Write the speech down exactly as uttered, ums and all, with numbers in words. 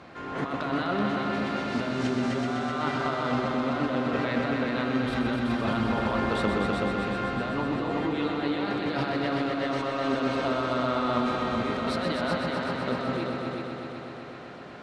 makanan dan juga dukungan dan berkaitan dengan sembilan bahan pokok tersebut. Dan untuk wilayah tidak hanya wilayah Malang dan uh, saja, tetapi